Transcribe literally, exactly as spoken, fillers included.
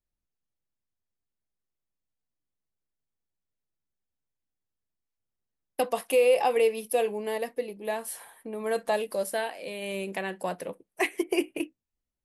Capaz que habré visto alguna de las películas número tal cosa en Canal cuatro.